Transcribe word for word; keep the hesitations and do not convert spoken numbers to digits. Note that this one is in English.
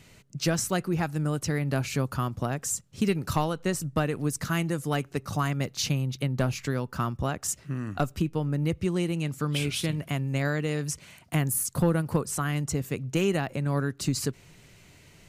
Just like we have the military-industrial complex, he didn't call it this, but it was kind of like the climate change industrial complex hmm. of people manipulating information and narratives and quote-unquote scientific data in order to support